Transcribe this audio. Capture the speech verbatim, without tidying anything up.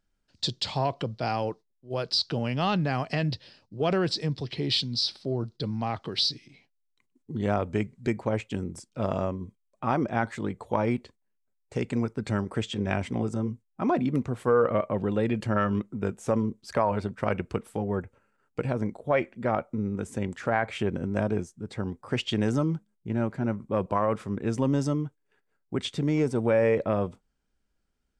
to talk about what's going on now and what are its implications for democracy? Yeah, big, big questions. Um, I'm actually quite taken with the term Christian nationalism. I might even prefer a, a related term that some scholars have tried to put forward, but hasn't quite gotten the same traction, and that is the term Christianism, you know, kind of uh, borrowed from Islamism, which to me is a way of